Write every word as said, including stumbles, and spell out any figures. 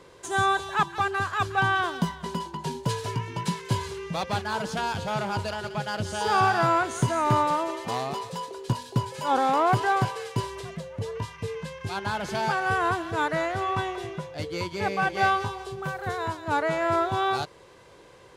Not apa na abang Bapak Narsa sor haturan Bapak Narsa Soroso oh. Sorodot Pak Narsa malah ngarewe eje eje eje